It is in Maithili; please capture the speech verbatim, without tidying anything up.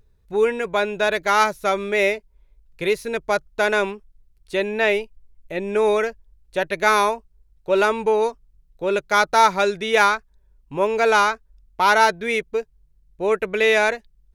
पूर्ण बन्दरगाह सबमे कृष्णपत्तनम, चेन्नइ, एन्नोर, चटगाँव, कोलम्बो, कोलकाता हल्दिया, मोङ्गला, पारादीप, पोर्ट ब्लेयर,